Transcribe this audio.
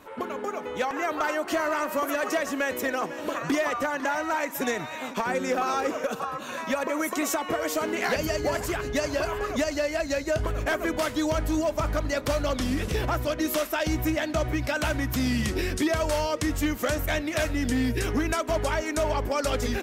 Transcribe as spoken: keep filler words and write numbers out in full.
You remember you can't run from your judgment, you know. Beer thunder and lightning, highly high. You're the wickedest operation on the earth. Yeah, yeah, yeah, yeah, yeah, yeah, yeah, yeah, yeah, yeah. Everybody want to overcome the economy, and so the society end up in calamity. Be a war between friends and the enemy. We not go buy no apology.